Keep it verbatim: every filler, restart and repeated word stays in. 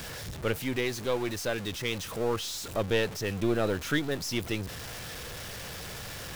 But a few days ago, we decided to change course a bit and do another treatment, see if things